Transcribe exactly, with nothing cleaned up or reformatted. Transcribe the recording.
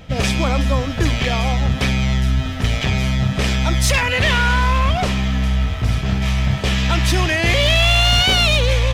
That's what I'm gonna do, y'all. I'm turning on. I'm tuning in.